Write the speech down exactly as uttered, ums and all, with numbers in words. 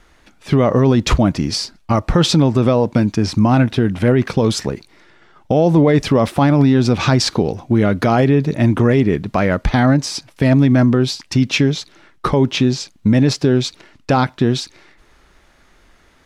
Through our early twenties, our personal development is monitored very closely. All the way through our final years of high school, we are guided and graded by our parents, family members, teachers, coaches, ministers, doctors,